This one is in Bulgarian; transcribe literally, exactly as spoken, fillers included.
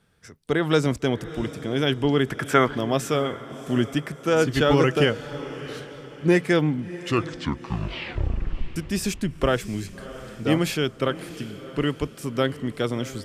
Първо влезем в темата политика. Не знаеш, българите като седнат на маса, политиката, чалгата... Нека... Чакай, чакай. Ти, ти също и правиш музика. Да. Имаше трак, ти първият път Данкът ми каза нещо за